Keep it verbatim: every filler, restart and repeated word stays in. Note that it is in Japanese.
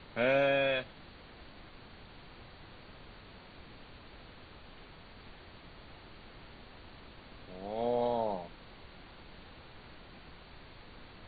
へえ。おお。